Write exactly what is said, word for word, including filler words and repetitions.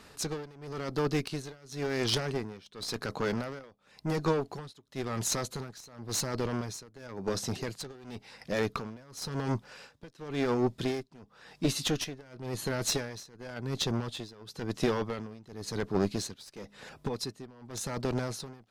Crkveni Milorad Dodik izrazio je žaljenje što se, kako je naveo, njegov konstruktivan sastanak s ambasadorom S A D-a u Bosni i Hercegovini Erikom Nelsonom pretvorio u prijetnju, ističući da administracija S A D-a neće moći zaustaviti obranu interesa Republike Srpske. Podsjetimo, ambasador Nelson je